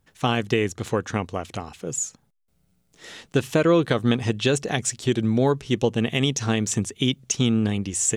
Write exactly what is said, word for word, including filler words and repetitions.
five days before Trump left office. The federal government had just executed more people than any time since eighteen ninety-six.